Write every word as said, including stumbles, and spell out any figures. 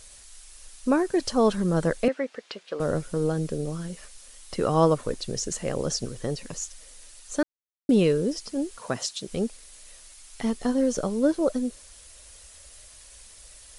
Margaret told her mother every particular of her London life, to all of which Missus Hale listened with interest, some amused and questioning, at others a little in